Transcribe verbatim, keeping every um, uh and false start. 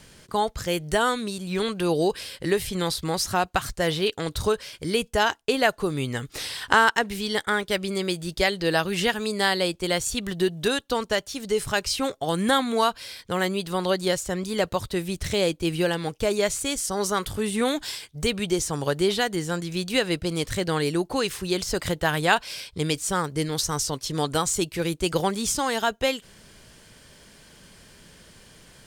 Près d'un million d'euros. Le financement sera partagé entre l'État et la commune. À Abbeville, un cabinet médical de la rue Germinal a été la cible de deux tentatives d'effraction en un mois. Dans la nuit de vendredi à samedi, la porte vitrée a été violemment caillassée sans intrusion. Début décembre déjà, des individus avaient pénétré dans les locaux et fouillé le secrétariat. Les médecins dénoncent un sentiment d'insécurité grandissant et rappellent